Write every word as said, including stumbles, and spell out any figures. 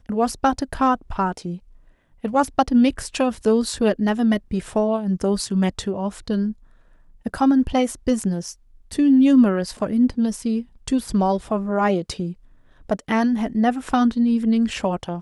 It was but a card party. It was but a mixture of those who had never met before and those who met too often. A commonplace business, too numerous for intimacy, too small for variety. But Anne had never found an evening shorter.